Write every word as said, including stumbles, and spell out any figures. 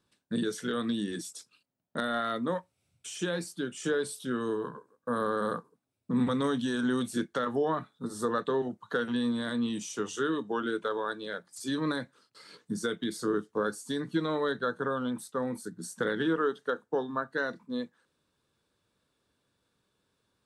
если он есть. Но, к счастью, к счастью, многие люди того золотого поколения, они еще живы, более того, они активны и записывают пластинки новые, как Rolling Stones, и гастролируют, как Пол Маккартни.